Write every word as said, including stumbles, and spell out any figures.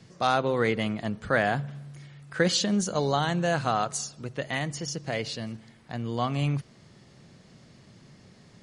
Bible reading and prayer, Christians align their hearts with the anticipation and longing